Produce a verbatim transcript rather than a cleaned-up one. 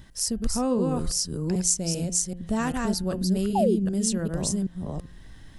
Suppose, I say, that is what made me miserable.